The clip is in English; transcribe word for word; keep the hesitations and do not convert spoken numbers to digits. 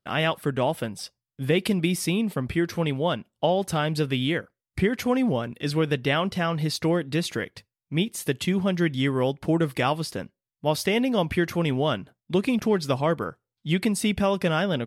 Eye out for dolphins. They can be seen from Pier twenty-one all times of the year. Pier twenty-one is where the downtown historic district meets the two hundred year old Port of Galveston. While standing on Pier twenty-one, looking towards the harbor, you can see Pelican Island